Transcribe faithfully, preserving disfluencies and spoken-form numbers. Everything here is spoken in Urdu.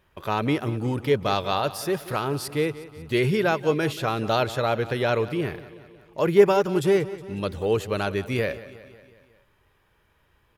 مقامی انگور کے باغات سے فرانس کے دیہی علاقوں میں شاندار شرابیں تیار ہوتی ہیں اور یہ بات مجھے مدہوش بنا دیتی ہے۔